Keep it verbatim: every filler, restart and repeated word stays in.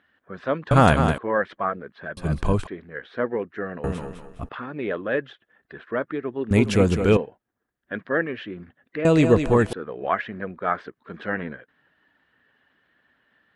For some time, the correspondents had been posting their several journals upon the alleged disreputable nature of the bill and furnishing daily reports to the Washington Gossip concerning it.